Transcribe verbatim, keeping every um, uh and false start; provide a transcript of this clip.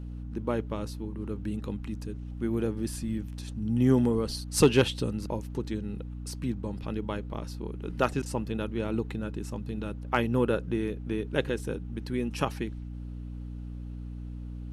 the bypass road would have been completed, we would have received numerous suggestions of putting speed bump on the bypass road. That is something that we are looking at. Is something that I know that they, they like I said, between traffic